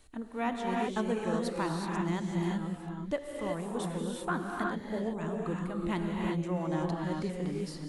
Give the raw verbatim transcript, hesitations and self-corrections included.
And gradually the other girls found, as Nan found, that Florrie was full of fun and an all-round good companion being drawn out of her diffidence.